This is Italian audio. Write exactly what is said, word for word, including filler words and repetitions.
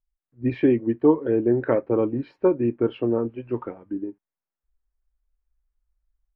Di seguito è elencata la lista dei personaggi giocabili.